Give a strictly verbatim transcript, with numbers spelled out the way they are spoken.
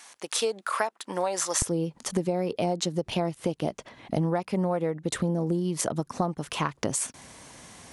The kid crept noiselessly to the very edge of the pear thicket and reconnoitered between the leaves of a clump of cactus.